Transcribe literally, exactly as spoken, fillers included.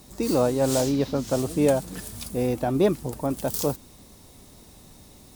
Allá en la Villa Santa Lucía eh, también, pues cuántas cosas.